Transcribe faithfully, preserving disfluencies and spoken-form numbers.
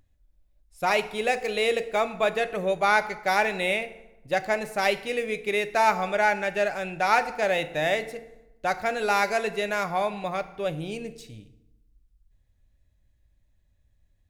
साइकिलक लेल कम बजट होबाक कारणेँ जखन साइकिल विक्रेता हमरा नजरअंदाज करैत अछि तखन लागल जेना हम महत्वहीन छी।